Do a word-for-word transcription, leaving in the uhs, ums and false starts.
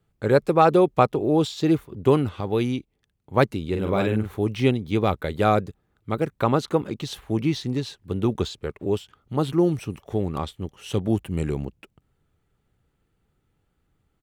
رٮ۪تہٕ وادو پتہٕ اوس صرف دۄن ہوٲیی وتہِ یِنہٕ والٮ۪ن فوجِین یہِ واقعہٕ یاد، مگر کم از کم أکِس فوجی سٕنٛدِس بندوقس پٮ۪ٹھ اوس مظلوم سُنٛد خوٗن آسنُک ثبوٗت مِلیومُت۔